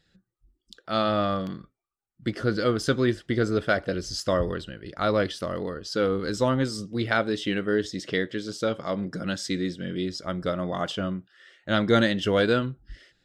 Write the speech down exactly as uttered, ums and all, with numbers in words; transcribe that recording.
Um, because oh, simply because of the fact that it's a Star Wars movie. I like Star Wars, so as long as we have this universe, these characters and stuff, I'm gonna see these movies. I'm gonna watch them, and I'm gonna enjoy them.